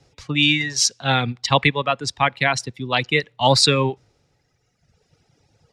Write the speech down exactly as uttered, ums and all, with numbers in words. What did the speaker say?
Please um, tell people about this podcast if you like it. Also,